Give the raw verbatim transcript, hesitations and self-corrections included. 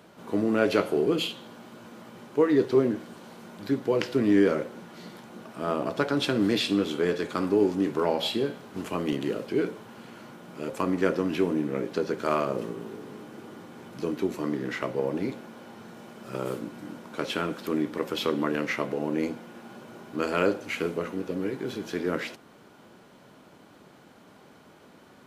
komuna e Gjakovës, por jetojnë dy palë të njëherë. Ata kanë qenë meshin mes vete, kanë ndodhur një vrasje në familje aty. Familja Domgjoni në realitet e ka dëmtu familjen Shabani. Ka qenë këtu një profesor Marian Shabani, me heret në Shtetet Bashkuara të Amerikës, i cili është